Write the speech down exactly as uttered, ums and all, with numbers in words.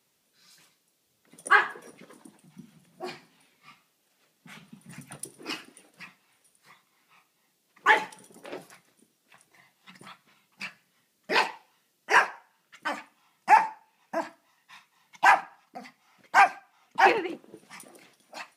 Kennedy!